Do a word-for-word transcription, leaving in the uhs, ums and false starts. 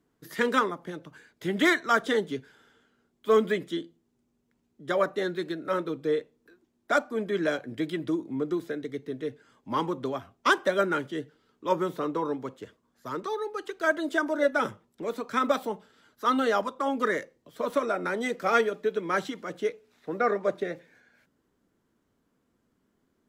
생각 라 펜도 텐제 라 첸지 존진지 자와 텐제기 난도데 딱군들라 데긴도 모두 센데게 텐데 마모도와 안테가 난지 로변 산도롬보치 산도롬보치 가든 챔버레다 어서 칸바소 산노 야보 동그레 소소라 나니 가요 때도 마시 빠치 손다롬보치